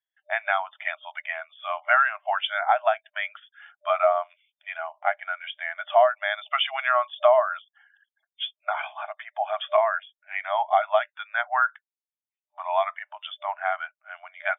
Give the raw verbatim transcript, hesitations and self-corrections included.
and now it's canceled again. So very unfortunate. I liked Minx, but um, you know, I can understand. It's hard, man, especially when you're on Stars. Just not a lot of people have Stars. You know, I like the network, but a lot of people just don't have it. And when you got